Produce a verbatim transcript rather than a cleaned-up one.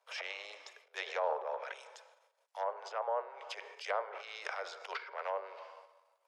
خورشید به یاد آورید آن زمان که جمعی از دشمنان